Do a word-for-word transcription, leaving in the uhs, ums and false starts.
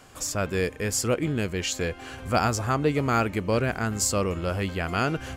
مقصد اسرائیل نوشته و از حمله مرگبار انصارالله یمن